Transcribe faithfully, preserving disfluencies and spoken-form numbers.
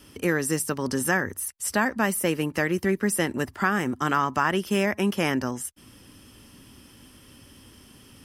irresistible desserts. Start by saving thirty-three percent with Prime on all body care and candles.